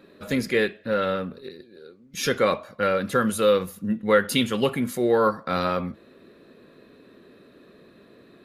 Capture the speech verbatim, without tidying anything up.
things get uh, shook up uh, in terms of where teams are looking for. Um,